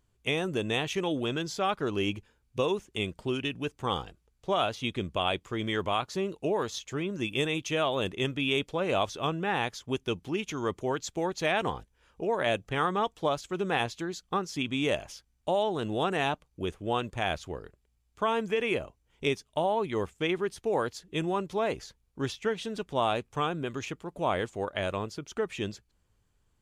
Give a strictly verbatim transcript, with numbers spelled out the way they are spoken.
and the National Women's Soccer League, both included with Prime. Plus, you can buy Premier Boxing or stream the N H L and N B A playoffs on Max with the Bleacher Report Sports add-on, or add Paramount Plus for the Masters on C B S. All in one app with one password. Prime Video. It's all your favorite sports in one place. Restrictions apply. Prime membership required for add-on subscriptions.